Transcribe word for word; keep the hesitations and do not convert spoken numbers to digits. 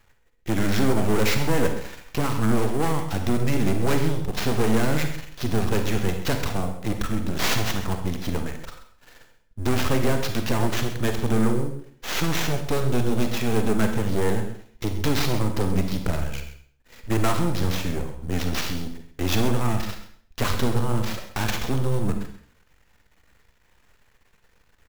Et le jeu en vaut la chandelle, car le roi a donné les moyens pour ce voyage qui devrait durer quatre ans et plus de cent cinquante mille kilomètres. Deux frégates de quarante-cinq mètres de long, cinq cents tonnes de nourriture et de matériel et deux cent vingt hommes d'équipage. Des marins bien sûr, mais aussi des géographes, cartographes, astronomes,